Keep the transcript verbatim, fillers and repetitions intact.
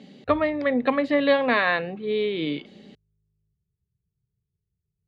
ก็ไม่มันก็ไม่ใช่เรื่องนั้นพี่